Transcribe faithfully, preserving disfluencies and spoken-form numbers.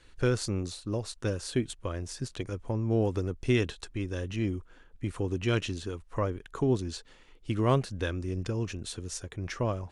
Persons lost their suits by insisting upon more than appeared to be their due before the judges of private causes. He granted them the indulgence of a second trial.